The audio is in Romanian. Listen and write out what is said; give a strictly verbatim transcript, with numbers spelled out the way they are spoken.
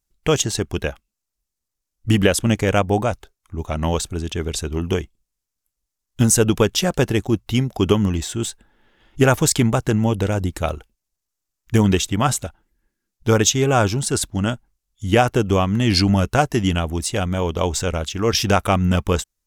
tot ce se putea. Biblia spune că era bogat, Luca nouăsprezece, versetul doi. Însă după ce a petrecut timp cu Domnul Iisus, el a fost schimbat în mod radical. De unde știm asta? Deoarece el a ajuns să spună: iată, Doamne, jumătate din avuția mea o dau săracilor și dacă am năpăst